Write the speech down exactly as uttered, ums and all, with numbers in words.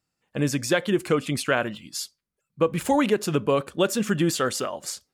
and his executive coaching strategies. But before we get to the book, let's introduce ourselves.